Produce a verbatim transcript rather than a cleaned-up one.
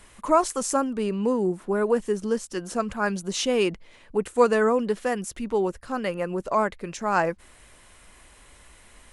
Across the sunbeam move, wherewith is listed sometimes the shade, which for their own defence people with cunning and with art contrive.